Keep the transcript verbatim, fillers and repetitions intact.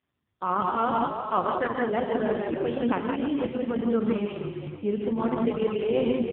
ஆஹா, அவசரத்துல போய் கண்ணாடி எடுத்து வந்துட்டோமே, இருக்குமான்னு தெரியலையே.